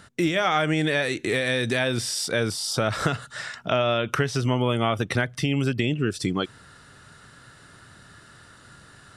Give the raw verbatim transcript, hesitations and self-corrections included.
Yeah, I mean, as as uh, uh, Chris is mumbling off, the Connect team was a dangerous team. Like